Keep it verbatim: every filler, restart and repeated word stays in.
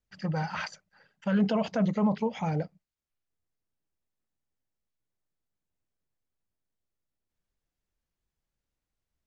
بتبقى احسن. فهل انت رحت قبل كده مطروح ولا لا؟